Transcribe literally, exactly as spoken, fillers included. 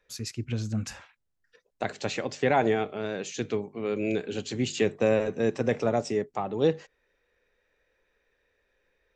rosyjski prezydent. Tak, w czasie otwierania szczytu rzeczywiście te, te deklaracje padły.